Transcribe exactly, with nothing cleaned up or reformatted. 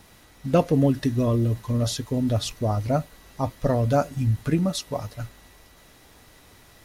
Dopo molti gol con la seconda squadra, approda in prima squadra.